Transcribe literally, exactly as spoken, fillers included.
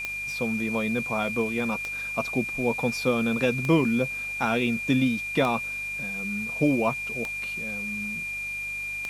som vi var inne på här i början, att, att gå på koncernen Red Bull är inte lika um, hårt och um,